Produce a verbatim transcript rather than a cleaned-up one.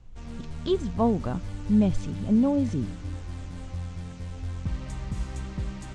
He is vulgar, messy and noisy.